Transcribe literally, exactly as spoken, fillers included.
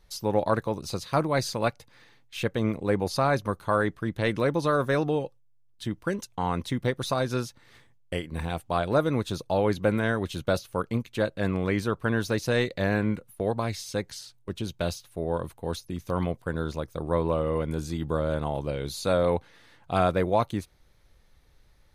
this little article that says, how do I select shipping label size? Mercari prepaid labels are available to print on two paper sizes, eight and a half by eleven, which has always been there, which is best for inkjet and laser printers, they say, and four by six, which is best for, of course, the thermal printers like the Rollo and the Zebra and all those. So uh, they walk you